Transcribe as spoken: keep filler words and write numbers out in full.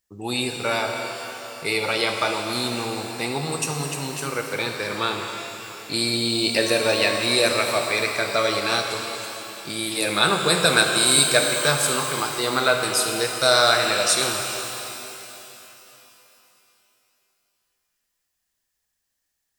Luisra, eh, Brian Palomino, tengo muchos, muchos, muchos referentes, hermano. Y el de Dayan Díaz, Rafa Pérez canta vallenato. Y hermano, cuéntame a ti, ¿qué artistas son los que más te llaman la atención de esta generación?